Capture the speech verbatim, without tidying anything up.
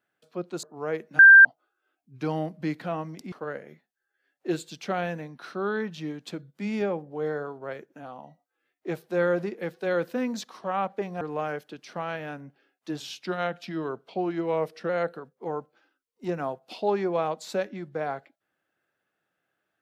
put this right now, don't become prey, is to try and encourage you to be aware right now. If there are the, if there are things cropping in your life to try and distract you or pull you off track or, or, you know, pull you out, set you back,